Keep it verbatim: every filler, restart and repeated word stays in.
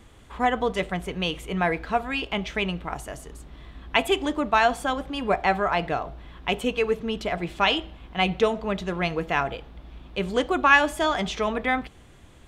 incredible difference it makes in my recovery and training processes. I take Liquid BioCell with me wherever I go. I take it with me to every fight, and I don't go into the ring without it. If Liquid BioCell and Stromaderm